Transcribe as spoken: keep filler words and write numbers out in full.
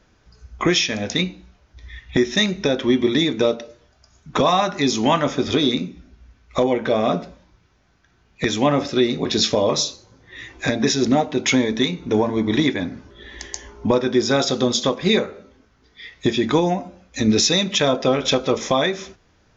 Christianity, he thinks that we believe that God is one of three. Our God is one of three, which is false. And this is not the Trinity, the one we believe in. But the disaster don't stop here. If you go in the same chapter, chapter five,